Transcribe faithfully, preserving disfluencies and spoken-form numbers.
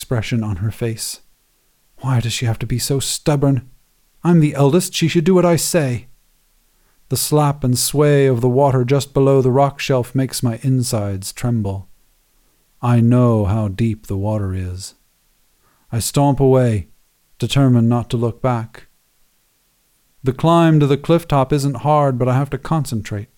expression on her face. Why does she have to be so stubborn? I'm the eldest, she should do what I say. The slap and sway of the water just below the rock shelf makes my insides tremble. I know how deep the water is. I stomp away, determined not to look back. The climb to the cliff top isn't hard, but I have to concentrate.